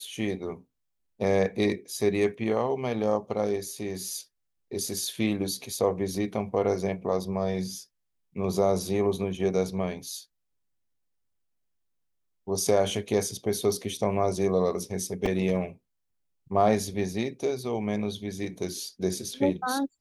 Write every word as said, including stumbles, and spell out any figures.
Sentido. É, e seria pior ou melhor para esses, esses filhos que só visitam, por exemplo, as mães nos asilos no Dia das Mães? Você acha que essas pessoas que estão no asilo, elas receberiam mais visitas ou menos visitas desses Eu filhos?